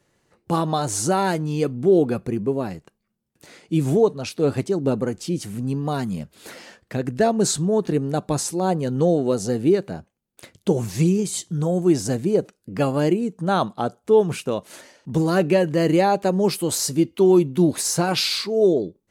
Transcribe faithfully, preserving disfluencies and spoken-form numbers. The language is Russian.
Помазание Бога пребывает. И вот на что я хотел бы обратить внимание. Когда мы смотрим на послание Нового Завета, то весь Новый Завет говорит нам о том, что благодаря тому, что Святой Дух сошел